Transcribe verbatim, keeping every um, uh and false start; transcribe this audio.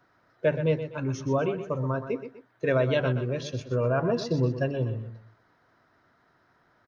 Permet a l'usuari informàtic treballar amb diversos programes simultàniament.